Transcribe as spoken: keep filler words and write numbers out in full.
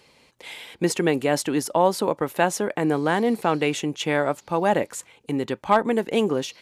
Mister Mengistu is also a professor and the Lannan Foundation Chair of Poetics in the Department of English